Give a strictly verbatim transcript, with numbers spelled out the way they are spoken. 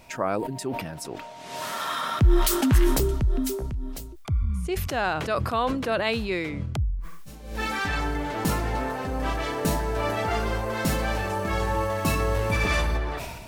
Trial until cancelled. sifter dot com dot a u